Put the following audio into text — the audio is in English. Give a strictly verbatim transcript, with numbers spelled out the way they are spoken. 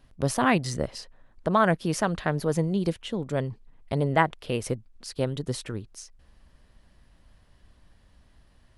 Besides this, the monarchy sometimes was in need of children, and in that case it skimmed the streets.